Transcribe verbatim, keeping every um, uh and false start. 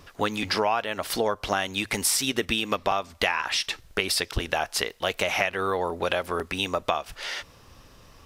When you draw it in a floor plan, you can see the beam above dashed. Basically, that's it, like a header or whatever, a beam above.